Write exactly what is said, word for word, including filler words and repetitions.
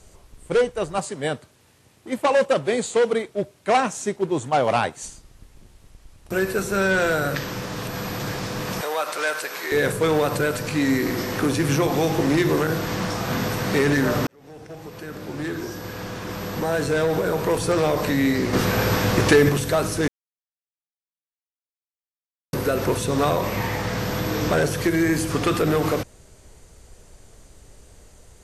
Freitas Nascimento. E falou também sobre o clássico dos maiorais. Freitas é, é um atleta que é, foi um atleta que inclusive jogou comigo, né? Ele jogou pouco tempo comigo, mas é um, é um profissional que, que tem buscado ser profissional. Parece que ele disputou também um campeonato.